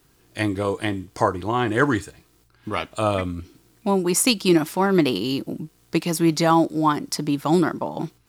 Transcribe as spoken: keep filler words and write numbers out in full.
and go and party line everything. Right. Um, well, we seek uniformity because we don't want to be vulnerable.